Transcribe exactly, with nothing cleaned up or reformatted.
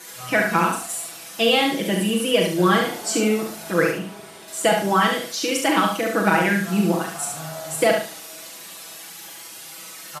care costs, and it's as easy as one, two, three. Step one, choose the healthcare provider you want. Step